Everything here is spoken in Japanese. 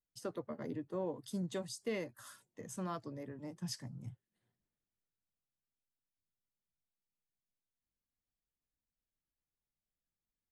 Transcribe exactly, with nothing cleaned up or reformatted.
人とかがいると緊張して、カーってその後寝るね。確かにね。